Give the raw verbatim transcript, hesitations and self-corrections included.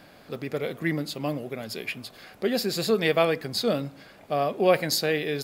there'll be better agreements among organizations. But yes, it's certainly a valid concern. Uh, all I can say is